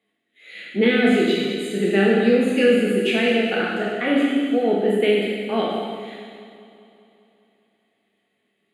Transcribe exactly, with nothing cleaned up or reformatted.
Now's your chance to develop your skills as a trader for up to eighty-four percent off.